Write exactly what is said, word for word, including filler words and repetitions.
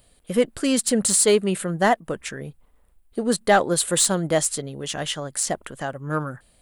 If it pleased him to save me from that butchery, it was doubtless for some destiny which I shall accept without a murmur.